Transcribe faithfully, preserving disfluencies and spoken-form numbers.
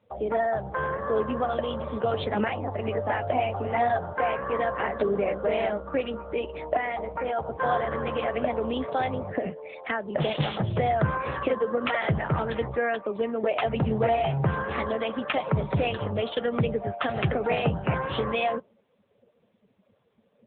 Get up, so if you want to leave, you can go shit. I might have to nigga stop packing up, back it up, I do that well. Pretty sick, fine as hell, before that a nigga ever handle me funny, I'll be back on myself. Here's a reminder, all of the girls, the women, wherever you at, I know that he cutting the check, and make sure them niggas is coming correct. Chanel.